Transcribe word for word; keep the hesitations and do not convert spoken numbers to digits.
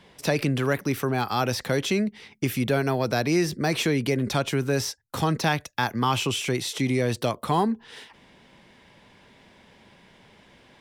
taken directly from our artist coaching. If you don't know what that is, make sure you get in touch with us. Contact at marshall street studios dot com.